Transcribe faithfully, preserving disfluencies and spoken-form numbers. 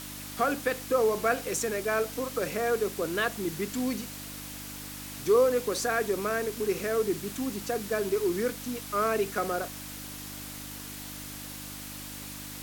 hol pettowo bal e Sénégal ɓurɗo heewde ko natmi bituuji joni ko Sadio Mané ɓuri heewde bituuji caggal nde o wirti Henri Camara